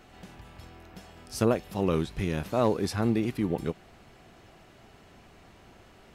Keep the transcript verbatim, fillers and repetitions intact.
Select follows P F L is handy if you want your